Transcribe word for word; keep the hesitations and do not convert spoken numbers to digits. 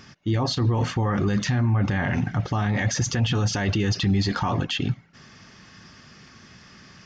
He also wrote for "Le Temps Moderne", applying existentialist ideas to musicology.